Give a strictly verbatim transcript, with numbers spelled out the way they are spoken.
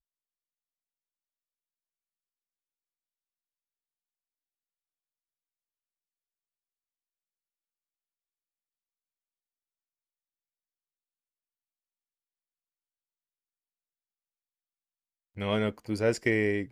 No, no, tú sabes que